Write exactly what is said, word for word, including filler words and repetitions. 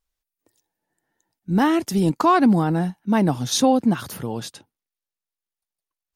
Maart wie in kâlde moanne mei noch in soad nachtfrost.